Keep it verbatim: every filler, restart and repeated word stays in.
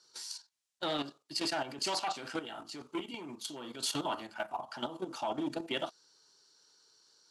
呃，就像一个交叉学科一样，就不一定做一个纯软件开发，可能会考虑跟别的